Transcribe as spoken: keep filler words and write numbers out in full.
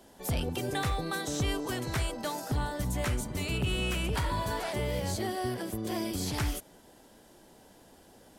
Taking all my shit with me, don't call it taste me. I should've patience.